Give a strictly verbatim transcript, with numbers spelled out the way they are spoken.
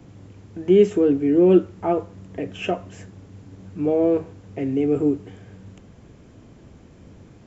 these will be rolled out at shops mall and neighbourhood